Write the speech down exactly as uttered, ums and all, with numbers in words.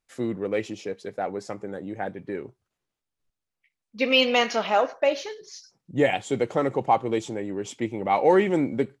food relationships if that was something that you had to do. Do you mean mental health patients? Yeah, so the clinical population that you were speaking about, or even the